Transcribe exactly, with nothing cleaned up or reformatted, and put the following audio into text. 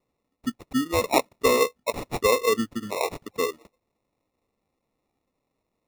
Before after after everything after